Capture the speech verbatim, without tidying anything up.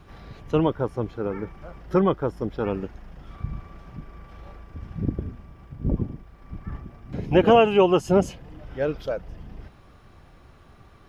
Tırma kaslamış herhalde. Tırma kaslamış herhalde. Ne kadar yoldasınız? Yarım saat.